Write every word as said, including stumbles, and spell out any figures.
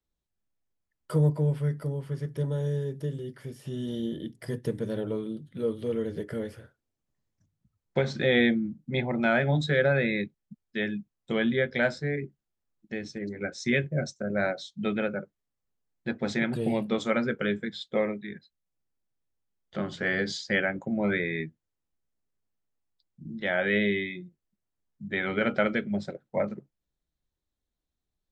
¿Cómo, cómo fue, cómo fue ese tema de, de ictus y, y que te empezaron los, los dolores de cabeza? Pues eh, mi jornada en once era de, del, todo el día de clase desde las siete hasta las dos de la tarde. Después Ok, teníamos como dos horas de prefix todos los días. Entonces eran como de ya de, de dos de la tarde como hasta las cuatro.